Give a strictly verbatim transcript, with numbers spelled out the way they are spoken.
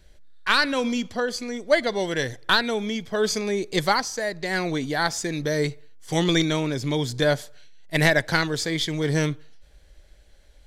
I know me personally. Wake up over there. I know me personally. If I sat down with Yasin Bey, formerly known as Mos Def, and had a conversation with him,